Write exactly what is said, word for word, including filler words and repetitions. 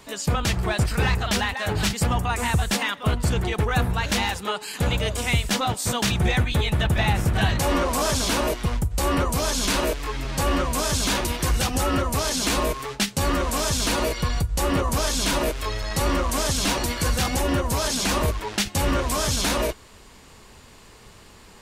Just from the crest, blacker, blacker. You smoke like half a Tampa, took your breath like asthma. Nigga came close, so we bury in the bastard. On the run, on the run, on the run. I'm on the run, on the run, on the run, on the run. Cause I'm on the run, on the run.